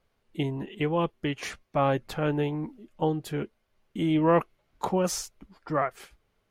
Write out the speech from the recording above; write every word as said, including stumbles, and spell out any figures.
in Iraq Beach by turning onto Iroquois Drive.